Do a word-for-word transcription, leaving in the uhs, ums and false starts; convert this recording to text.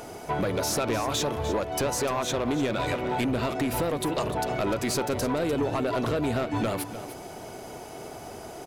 بين السابع عشر والتاسع عشر من يناير إنها قيثارة الأرض التي ستتمايل على أنغامها ناف